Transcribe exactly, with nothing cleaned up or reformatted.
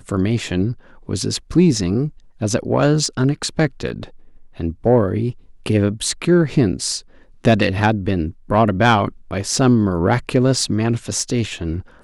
formation was as pleasing as it was unexpected, and Borri gave obscure hints that it had been brought about by some miraculous manifestation